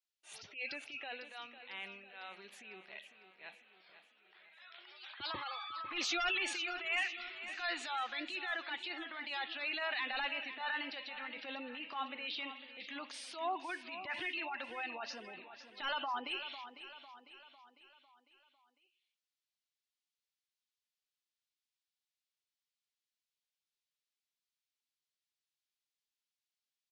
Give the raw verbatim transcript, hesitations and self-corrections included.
Theatres ki Kaludam, and uh, we'll see you there. Yeah. Hello, hello. We'll surely see you there because uh, Venki garu cut chesinatuvanti aa trailer and alage Sitara nunchi vacchetuvanti film mee combination, it looks so good. We definitely want to go and watch the movie. Chala baagundi.